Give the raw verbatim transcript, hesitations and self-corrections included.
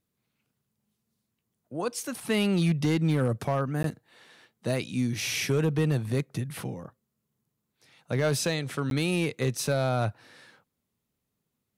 What's the thing you did in your apartment that you should have been evicted for? Like I was saying, for me, it's uh,